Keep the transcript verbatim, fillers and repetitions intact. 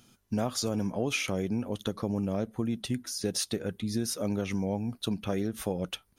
Nach seinem Ausscheiden aus der Kommunalpolitik setzte er dieses Engagement zum Teil fort.